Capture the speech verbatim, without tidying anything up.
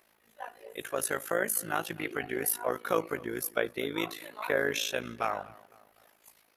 It was her first not to be produced or co-produced by David Kershenbaum.